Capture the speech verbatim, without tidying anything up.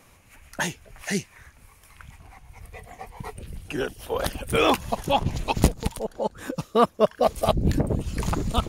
Hey, hey. Good boy.